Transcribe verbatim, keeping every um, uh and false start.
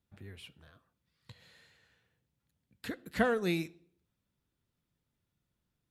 years from now. C- currently,